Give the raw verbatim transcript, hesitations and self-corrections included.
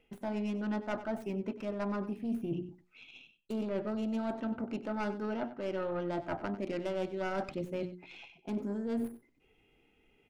está viviendo una etapa, siente que es la más difícil. Y luego viene otra un poquito más dura, pero la etapa anterior le había ayudado a crecer. Entonces,